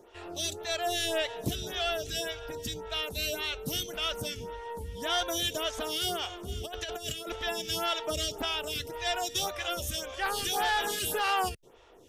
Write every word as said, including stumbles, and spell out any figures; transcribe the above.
और तेरे खिले देख चिंता दे थम डासन या मैं डासा और जदा रल पे नाल भरोसा रख तेरे दुख रासन